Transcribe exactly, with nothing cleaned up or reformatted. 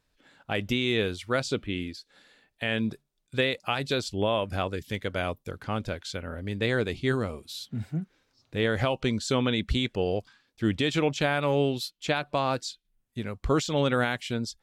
ideas, recipes. And they, I just love how they think about their contact center. I mean, they are the heroes. Mm-hmm. They are helping so many people through digital channels, chatbots, you know, personal interactions.